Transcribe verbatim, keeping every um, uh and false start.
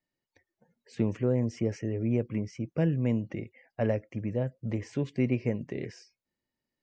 Su influencia se debía principalmente a la actividad de sus dirigentes.